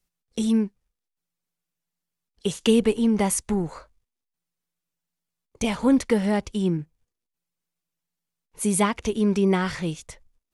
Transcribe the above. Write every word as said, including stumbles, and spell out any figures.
Ihm. Ich gebe ihm das Buch. Der Hund gehört ihm. Sie sagte ihm die Nachricht.